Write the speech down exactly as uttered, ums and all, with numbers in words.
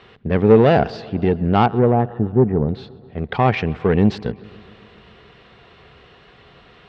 Nevertheless, he did not relax his vigilance and caution for an instant.